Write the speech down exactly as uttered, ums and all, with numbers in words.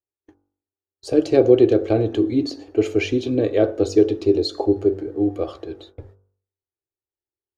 Seither wurde der Planetoid durch verschiedene erdbasierte Teleskope beobachtet.